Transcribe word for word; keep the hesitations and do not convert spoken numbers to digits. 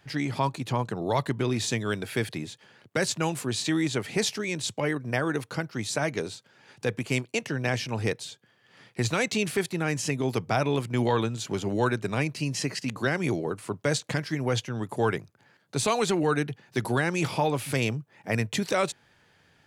honky-tonk, and rockabilly singer in the fifties, best known for a series of history-inspired narrative country sagas that became international hits. His nineteen fifty-nine single, The Battle of New Orleans, was awarded the nineteen sixty Grammy Award for Best Country and Western Recording. The song was awarded the Grammy Hall of Fame, and in two thousand